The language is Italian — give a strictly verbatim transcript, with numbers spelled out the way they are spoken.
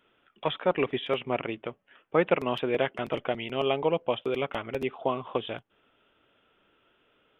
Oscar lo fissò smarrito, poi tornò a sedere accanto al camino all'angolo opposto della camera di Juan José.